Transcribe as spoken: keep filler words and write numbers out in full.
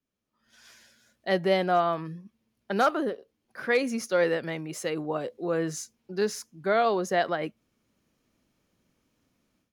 And then um, another crazy story that made me say what was this girl was at like